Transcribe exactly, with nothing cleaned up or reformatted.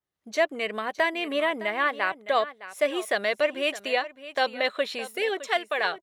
जब निर्माता ने मेरा नया लैपटॉप सही समय पर भेज दिया तब मैं खुशी से उछल पड़ा।